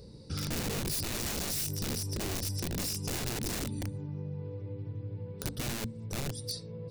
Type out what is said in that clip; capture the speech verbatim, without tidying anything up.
который